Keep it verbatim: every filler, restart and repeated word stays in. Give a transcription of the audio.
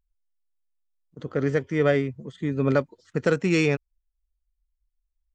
वो तो कर ही सकती है भाई, उसकी तो मतलब फितरत ही यही है।